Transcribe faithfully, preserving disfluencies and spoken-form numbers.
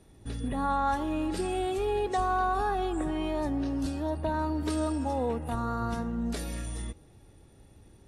Đại bi đại nguyện địa tạng vương Bồ Tát,